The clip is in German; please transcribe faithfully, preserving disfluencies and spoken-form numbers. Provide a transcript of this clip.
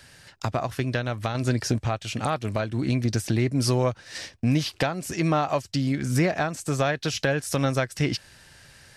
aber auch wegen deiner wahnsinnig sympathischen Art und weil du irgendwie das Leben so nicht ganz immer auf die sehr ernste Seite stellst, sondern sagst, hey, ich